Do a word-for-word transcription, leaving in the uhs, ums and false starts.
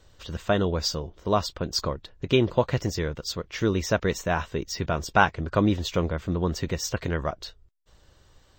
After the final whistle, the last point scored, the game clock hitting zero, that's what truly separates the athletes who bounce back and become even stronger from the ones who get stuck in a rut.